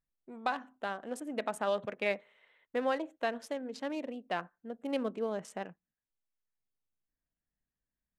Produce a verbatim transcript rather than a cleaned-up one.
Basta. No sé si te pasa a vos, porque me molesta, no sé, me ya me irrita, no tiene motivo de ser.